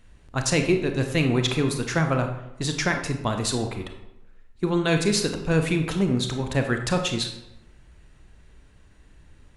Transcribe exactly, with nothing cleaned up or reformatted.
I take it that the thing which kills the traveller is attracted by this orchid. You will notice that the perfume clings to whatever it touches.